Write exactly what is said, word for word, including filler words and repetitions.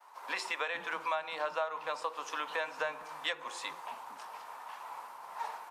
لیستی بەرەی تورکمانی هەزار و پێنج سەد و چل و پێنج دەنگ یەک کورسی